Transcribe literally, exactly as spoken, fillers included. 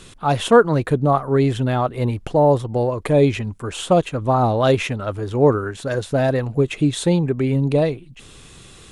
I certainly could not reason out any plausible occasion for such a violation of his orders as that in which he seemed to be engaged.